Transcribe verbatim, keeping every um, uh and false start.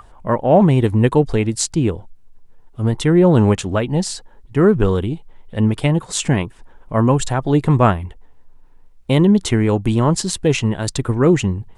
are all made of nickel-plated steel, a material in which lightness, durability, and mechanical strength are most happily combined, and a material beyond suspicion as to corrosion